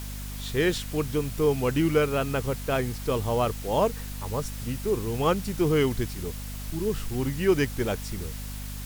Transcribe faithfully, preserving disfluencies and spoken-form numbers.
শেষ পর্যন্ত মডিউলার রান্নাঘরটা ইনস্টল হওয়ার পর আমার স্ত্রী তো রোমাঞ্চিত হয়ে উঠেছিল। পুরো স্বর্গীয় দেখতে লাগছিল!